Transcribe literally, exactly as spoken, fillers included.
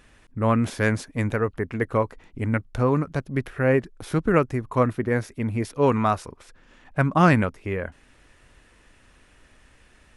"Nonsense," interrupted Lecoq in a tone that betrayed superlative confidence in his own muscles. "Am I not here?"